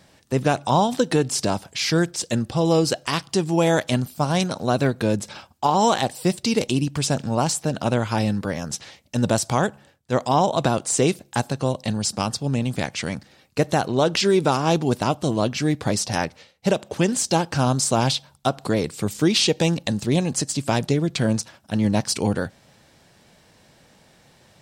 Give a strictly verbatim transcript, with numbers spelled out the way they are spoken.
They've got all the good stuff, shirts and polos, activewear, and fine leather goods, all at fifty to eighty percent less than other high-end brands. And the best part? They're all about safe, ethical, and responsible manufacturing. Get that luxury vibe without the luxury price tag. Hit up quince.com slash upgrade for free shipping and three sixty-five day returns on your next order.